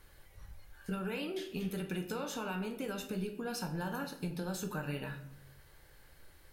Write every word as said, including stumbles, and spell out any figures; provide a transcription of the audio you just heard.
Lorraine interpretó solamente dos películas habladas en toda su carrera.